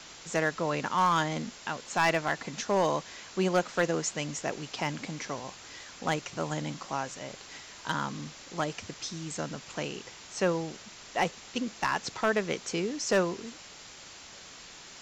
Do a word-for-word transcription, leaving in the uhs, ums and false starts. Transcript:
that are going on outside of our control, we look for those things that we can control, like the linen closet, um, like the peas on the plate. So I think that's part of it too. So